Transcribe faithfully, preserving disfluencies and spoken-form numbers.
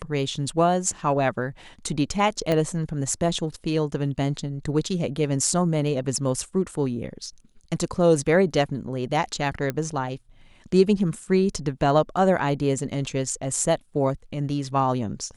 aspirations was, however, to detach Edison from the special field of invention to which he had given so many of his most fruitful years, and to close very definitely that chapter of his life, leaving him free to develop other ideas and interests as set forth in these volumes.